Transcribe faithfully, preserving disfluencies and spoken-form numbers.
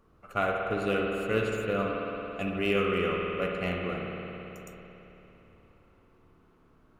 Archive preserved first film and Rio Rio by Tamblyn.